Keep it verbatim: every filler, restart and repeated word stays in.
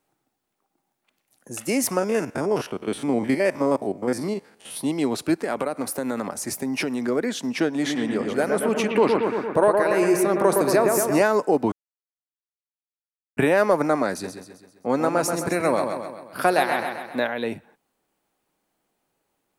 Здесь момент того, что то есть, ну, убегает молоко, возьми, сними его с плиты, обратно встань на намаз. Если ты ничего не говоришь, ничего лишнего не делаешь. В данном случае тоже. Пророк алейхиссалам просто взял, снял обувь. Прямо в намазе. Он намаз не прерывал. Халя на алей.